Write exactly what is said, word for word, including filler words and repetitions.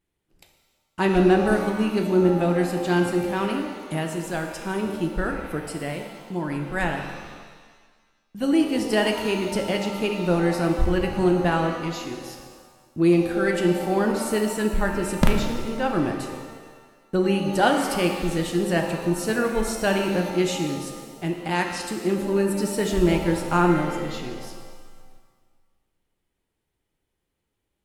I'm a member of the League of Women Voters of Johnson County, as is our timekeeper for today, Maureen Braddock. The League is dedicated to educating voters on political and ballot issues. We encourage informed citizen participation in government. The League does take positions after considerable study of issues and acts to influence decision makers on those issues.